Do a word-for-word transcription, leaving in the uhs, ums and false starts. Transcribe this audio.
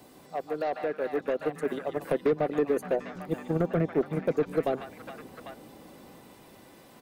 आपल्याला आपल्या टॉयलेट बाथरूमसाठी आपण खड्डे मारलेले असतात आणि पूर्णपणे कोकणी पद्धतीचं बांध